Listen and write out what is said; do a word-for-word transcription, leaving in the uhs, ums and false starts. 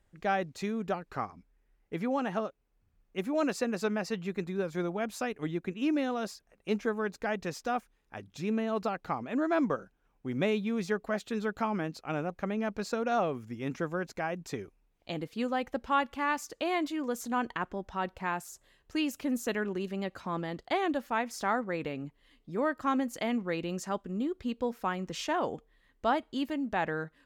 guide two dot com. If you want to help, if you want to send us a message, you can do that through the website, or you can email us at introverts guide to stuff at gmail dot com. And remember, we may use your questions or comments on an upcoming episode of The Introvert's Guide to. And if you like the podcast and you listen on Apple Podcasts, please consider leaving a comment and a five-star rating. Your comments and ratings help new people find the show. But even better,